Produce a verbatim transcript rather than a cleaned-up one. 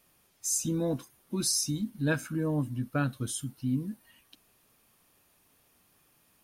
S'y montre aussi l'influence du peintre Soutine.